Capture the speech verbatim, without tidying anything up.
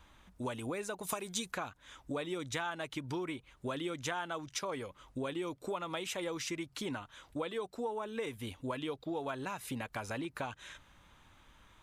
Waliweza kufarijika waliojaa na kiburi, waliojaa na uchoyo, waliokuwa na maisha ya ushirikina, waliokuwa walevi, waliokuwa walafi na kadhalika.